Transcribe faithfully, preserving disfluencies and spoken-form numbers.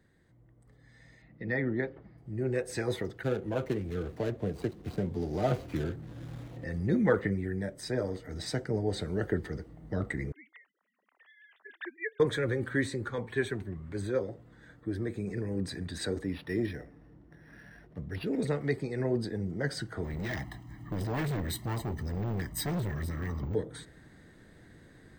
In aggregate, new net sales for the current marketing year are five point six percent below last year, and new marketing year net sales are the second lowest on record for the marketing year. This could be a function of increasing competition from Brazil, who is making inroads into Southeast Asia. But Brazil is not making inroads in Mexico yet, who is largely responsible for the new net sales orders that are on the books.